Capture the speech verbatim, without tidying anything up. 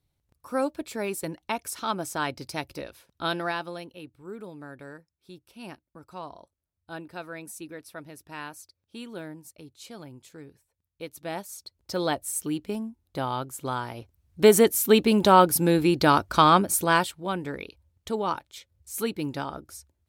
Crowe portrays an ex-homicide detective, unraveling a brutal murder he can't recall. Uncovering secrets from his past, he learns a chilling truth. It's best to let sleeping dogs lie. Visit sleeping dogs movie dot com slash Wondery to watch Sleeping Dogs,